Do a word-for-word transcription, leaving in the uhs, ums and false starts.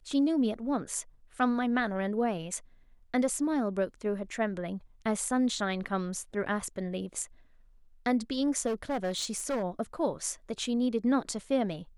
She knew me at once, from my manner and ways, and a smile broke through her trembling, as sunshine comes through aspen leaves. And being so clever, she saw, of course, that she needed not to fear me.